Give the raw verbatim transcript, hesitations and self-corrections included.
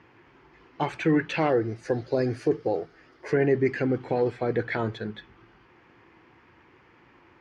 After retiring from playing football, Crenny became a qualified accountant.